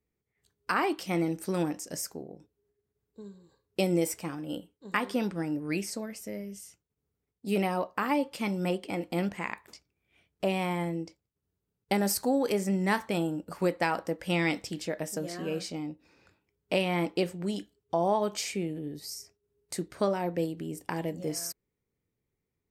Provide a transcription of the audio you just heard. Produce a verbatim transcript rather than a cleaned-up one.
I can influence a school mm. in this county. Mm-hmm. I can bring resources. You know, I can make an impact. And and a school is nothing without the parent-teacher association. Yeah. And if we all choose to pull our babies out of yeah. this